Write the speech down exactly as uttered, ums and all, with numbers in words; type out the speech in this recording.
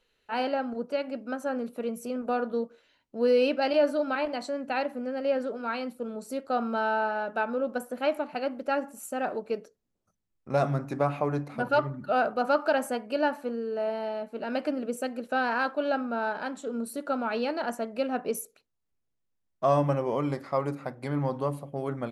عالم، وتعجب مثلا الفرنسيين برضو، ويبقى ليا ذوق معين، عشان انت عارف ان انا ليا ذوق معين في الموسيقى ما بعمله، بس خايفة الحاجات بتاعتي تتسرق وكده. لا، ما انت بقى حاولي تحجمي. بفكر بفكر اسجلها في ال- في الاماكن اللي بيسجل فيها، آه، كل ما انشئ موسيقى معينة اسجلها باسمي. اه، ما انا بقول لك حاولي تحجمي الموضوع في حقوق